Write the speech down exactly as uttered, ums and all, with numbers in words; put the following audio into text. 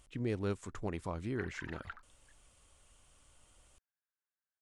You may live for twenty-five years, you know.